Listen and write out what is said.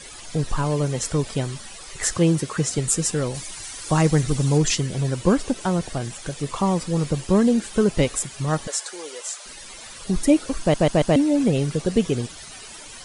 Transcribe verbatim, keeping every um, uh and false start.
O Paula Nestocium, exclaims the Christian Cicero, vibrant with emotion and in a burst of eloquence that recalls one of the burning Philippics of Marcus Tullius, who take offense by your names at the beginning.